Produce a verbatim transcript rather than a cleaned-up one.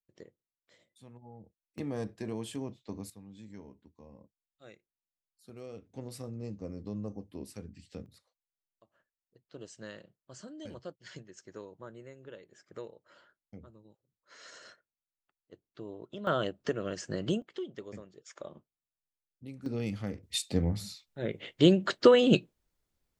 て。その、今やってるお仕事とか、その事業とか、はい。それはこのさんねんかんでどんなことをされてきたんですか？あ、えっとですね、まあ、3はい。年も経ってないんですけど、まあにねんぐらいですけど、はい。あの、えっと、今やってるのがですね、リンクトインってごはい。存知ですか？リンクドイン、はい、知ってます。はい。リンクトイン